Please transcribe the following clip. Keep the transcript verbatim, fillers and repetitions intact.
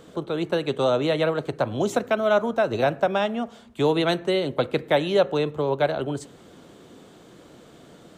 el punto de vista de que todavía hay árboles que están muy cercanos a la ruta, de gran tamaño, que obviamente en cualquier caída pueden provocar algún